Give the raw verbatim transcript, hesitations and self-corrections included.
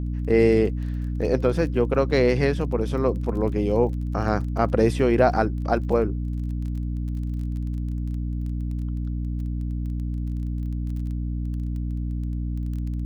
Eh, entonces yo creo que es eso, por eso lo, por lo que yo ajá, aprecio ir a- al, al pueblo.